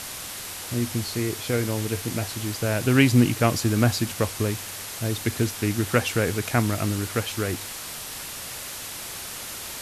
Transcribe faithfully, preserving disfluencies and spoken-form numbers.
You can see it showing all the different messages there. The reason that you can't see the message properly is because the refresh rate of the camera and the refresh rate